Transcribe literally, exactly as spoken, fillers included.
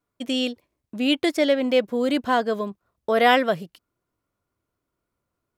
സാധാരണഗതിയിൽ വീട്ടുചെലവിന്റെ ഭൂരിഭാഗവും ഒരാൾ വഹിക്കും.